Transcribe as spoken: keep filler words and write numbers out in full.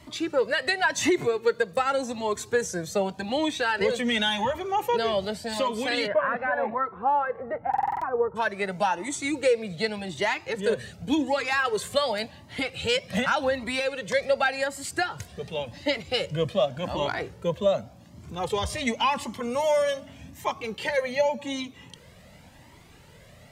Cheaper, not, they're not cheaper, but the bottles are more expensive. So with the moonshine... What was, you mean, I ain't worth it, motherfucker? No, listen, so what I'm saying, I gotta work hard. I gotta work hard to get a bottle. You see, you gave me Gentleman's Jack. If yeah. the Blue Royale was flowing, hit, hit, hit, I wouldn't be able to drink nobody else's stuff. Good plug. Hit, hit. Good plug, good plug. All right. Good plug. Now, so I see you entrepreneuring, fucking karaoke.